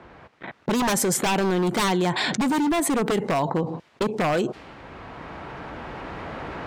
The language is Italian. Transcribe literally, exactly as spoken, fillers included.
Prima sostarono in Italia, dove rimasero per poco, e poi